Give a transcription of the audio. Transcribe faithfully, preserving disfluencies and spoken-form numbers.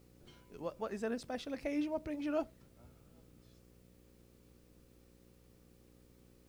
What, what is that? A special occasion? What brings you up?